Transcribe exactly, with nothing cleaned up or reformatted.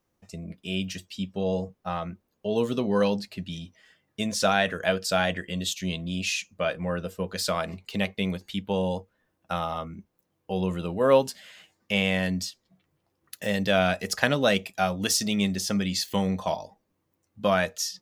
and engage with people um, all over the world. Could be inside or outside or industry and niche, but more of the focus on connecting with people um, all over the world. And and uh, it's kind of like uh, listening into somebody's phone call, but